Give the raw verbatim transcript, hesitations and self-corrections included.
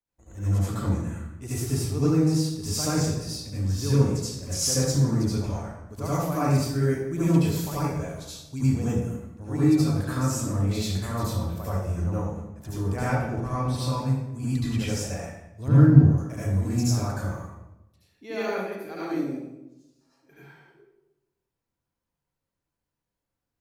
and overcoming them. It's this willingness, decisiveness, and resilience that sets Marines apart. With our fighting spirit, we don't just fight battles, we win them. Marines are the constant our nation counts on to fight the unknown. And through adaptable problem solving, we do just that. Learn more at marines dot com. Yeah, I mean,